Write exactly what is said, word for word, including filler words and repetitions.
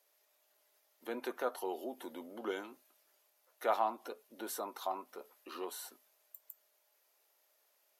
vingt-quatre route de Boulins, quarante, deux cent trente, Josse